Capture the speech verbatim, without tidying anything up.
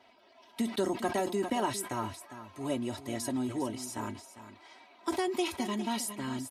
Tyttörukka täytyy pelastaa, puheenjohtaja sanoi huolissaan. Otan tehtävän vastaan,